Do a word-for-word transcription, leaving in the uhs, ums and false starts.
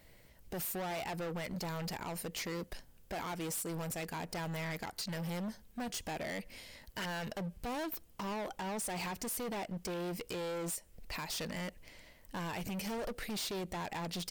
before I ever went down to Alpha Troop. But obviously, once I got down there, I got to know him much better. Um, above all else, I have to say that Dave is passionate. Uh, I think he'll appreciate that adjective